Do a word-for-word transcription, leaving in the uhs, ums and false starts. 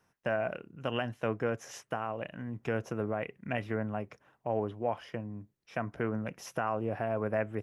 the the length they'll go to style it and go to the right measure and like always wash and shampoo and like style your hair with everything.